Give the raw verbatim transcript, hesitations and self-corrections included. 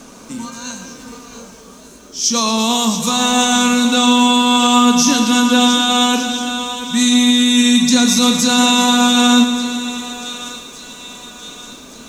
شاه فردا چقدر بی جزاتن